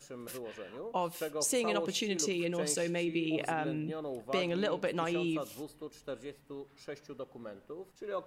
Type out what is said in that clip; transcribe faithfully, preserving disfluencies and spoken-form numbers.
of seeing an opportunity and also maybe um, being a little bit naive.